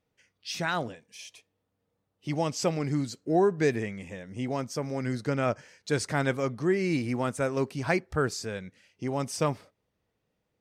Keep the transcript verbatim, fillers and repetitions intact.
challenged. He wants someone who's orbiting him. He wants someone who's going to just kind of agree. He wants that low-key hype person. He wants some...